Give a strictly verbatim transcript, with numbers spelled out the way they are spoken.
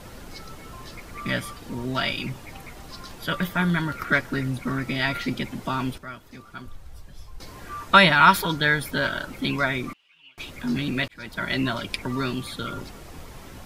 Yes, lame. So if I remember correctly, this is where we're gonna actually get the bombs for Outfield Complexes. Oh yeah, also there's the thing where I, how many Metroids are in the like a room, so